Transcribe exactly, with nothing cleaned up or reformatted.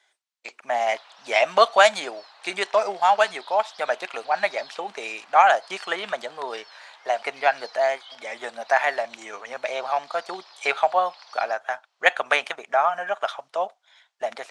việc mà giảm bớt quá nhiều, kiểu như tối ưu hóa quá nhiều cost nhưng mà chất lượng bánh nó giảm xuống, thì đó là triết lý mà những người làm kinh doanh người ta dạo giờ người ta hay làm nhiều, nhưng mà em không có chú em không có gọi là ta recommend cái việc đó, nó rất là không tốt, làm cho